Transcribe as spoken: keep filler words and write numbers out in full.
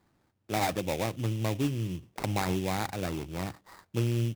เราอาจจะบอกว่ามึงมาวิ่งทำไมวะอะไรอย่างเงี้ยมึง